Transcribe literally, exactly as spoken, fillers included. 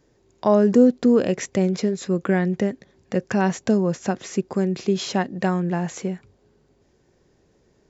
although two extensions were granted the cluster was subsequently shut down last year